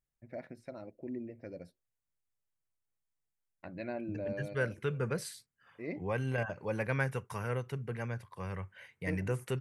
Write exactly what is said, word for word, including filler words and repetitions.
في اخر السنه على كل اللي انت درسته. عندنا ال ده بالنسبة للطب بس؟ ايه. ولا ولا جامعة القاهرة، طب جامعة القاهرة يعني طب. ده الطب